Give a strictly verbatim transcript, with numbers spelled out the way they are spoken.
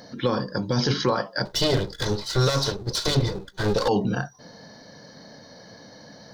A butterfly appeared and fluttered between him and the old man.